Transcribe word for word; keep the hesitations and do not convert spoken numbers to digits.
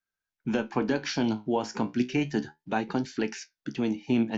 The production was complicated by conflicts between him and